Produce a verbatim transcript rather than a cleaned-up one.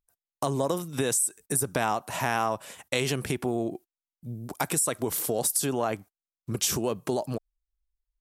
a lot of this is about how Asian people, I guess, like, were forced to, like, mature a lot more